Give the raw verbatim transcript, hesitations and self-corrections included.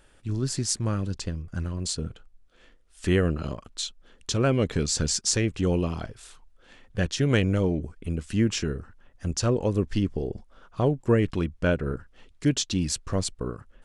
Ulysses smiled at him and answered, "Fear not. Telemachus has saved your life, that you may know in the future and tell other people how greatly better good deeds prosper